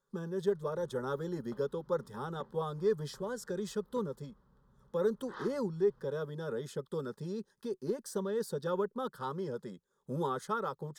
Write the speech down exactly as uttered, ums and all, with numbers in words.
Manager દ્વારા જણાવેલી વિગતો પર ધ્યાન આપવા અંગે વિશ્વાસ કરી શકતો નથી, પરંતુ એ ઉલ્લેખ કર્યા વિના રહી શકતો નથી કે એક સમયે સજાવટમાં ખામી હતી. હું આશા રાખું છું